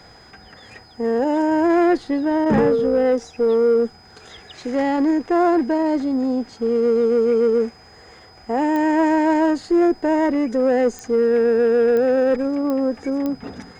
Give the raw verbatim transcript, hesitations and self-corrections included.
Ashvajueso, Shvanatar Bajaniche, Ashparidueso, Rutu.